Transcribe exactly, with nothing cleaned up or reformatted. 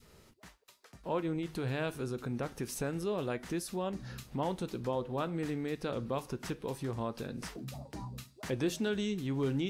All you need to have is a conductive sensor like this one, mounted about one millimeter above the tip of your hot end. Additionally, you will need